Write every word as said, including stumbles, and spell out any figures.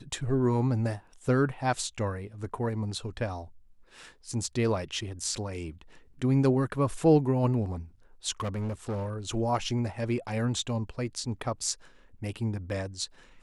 to her room in the third half-story of the Corriman's Hotel. Since daylight she had slaved, doing the work of a full-grown woman, scrubbing the floors, washing the heavy ironstone plates and cups, making the beds,